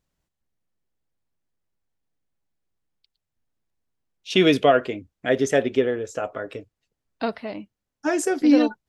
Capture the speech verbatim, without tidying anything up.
She was barking. I just had to get her to stop barking. Okay. Hi, Sophia.